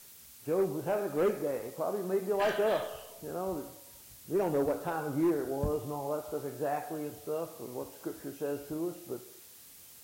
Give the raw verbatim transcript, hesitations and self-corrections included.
Job was having a great day, probably maybe like us, you know. We don't know what time of year it was and all that stuff exactly and stuff, and what Scripture says to us, but